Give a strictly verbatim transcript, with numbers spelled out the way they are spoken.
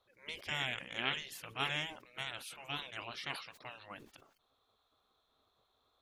Michael et Alice Waller mènent souvent des recherches conjointes.